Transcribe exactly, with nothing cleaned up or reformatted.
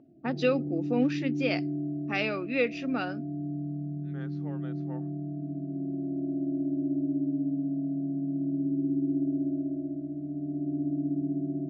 还只有古风世界，还有月之门。没错没错。